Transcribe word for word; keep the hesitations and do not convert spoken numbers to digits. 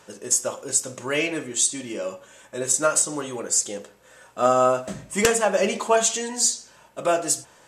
It's the it's the brain of your studio, and it's not somewhere you want to skimp. Uh, if you guys have any questions about this